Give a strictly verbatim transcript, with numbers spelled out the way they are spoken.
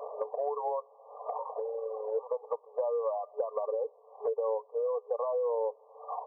los curvos, eh, está complicado adaptar la red, pero quedó cerrado